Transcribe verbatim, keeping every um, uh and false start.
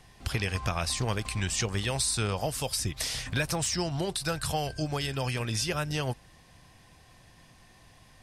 après les réparations avec une surveillance renforcée. La tension monte d'un cran au Moyen-Orient. Les Iraniens ont